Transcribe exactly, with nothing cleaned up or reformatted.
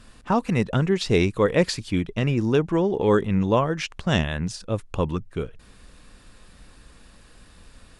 How can it undertake or execute any liberal or enlarged plans of public good?